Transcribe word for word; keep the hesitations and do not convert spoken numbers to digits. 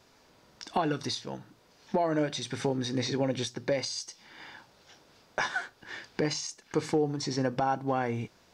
I love this film. Warren Oates' performance in this is one of just the best, best performances in a bad way